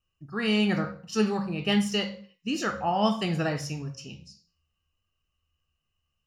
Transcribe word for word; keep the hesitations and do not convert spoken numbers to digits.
agreeing or they're actually working against it. These are all things that I've seen with teens.